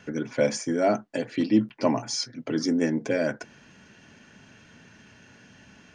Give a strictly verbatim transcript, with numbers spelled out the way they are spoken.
del festival è Philippe Thomas, il presidente è